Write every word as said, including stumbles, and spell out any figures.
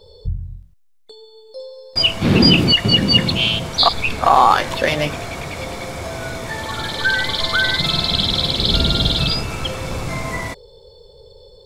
Oh, oh, it's raining.